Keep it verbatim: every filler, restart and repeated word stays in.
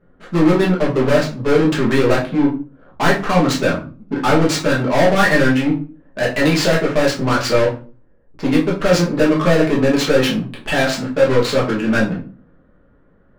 The women of the West voted to re-elect you. I promised them that I would spend all my energy, at any sacrifice to myself, to get the present Democratic administration to pass the federal suffrage amendment.